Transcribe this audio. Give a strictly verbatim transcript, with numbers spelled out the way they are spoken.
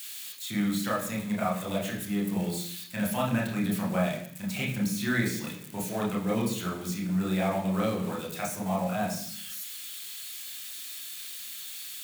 to start thinking about electric vehicles in a fundamentally different way and take them seriously before the Roadster was even really out on the road, or the Tesla Model S.